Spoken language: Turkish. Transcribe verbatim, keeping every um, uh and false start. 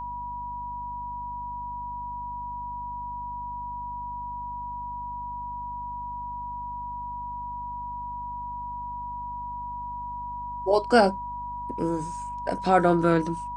Vodka. Hmm, Pardon, böldüm.